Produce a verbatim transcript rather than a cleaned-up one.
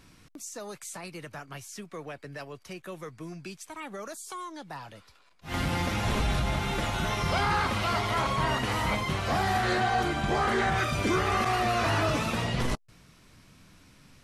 I'm so excited about my super weapon that will take over Boom Beach that I wrote a song about it. I am bulletproof!